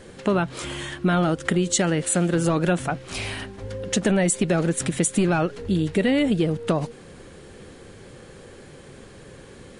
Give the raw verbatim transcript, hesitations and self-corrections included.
Mala otkrića Aleksandra Zografa. četrnaesti Beogradski festival igre je u toku.